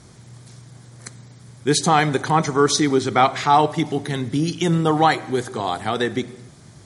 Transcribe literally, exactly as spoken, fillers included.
This time the controversy was about how people can be in the right with God, how they be,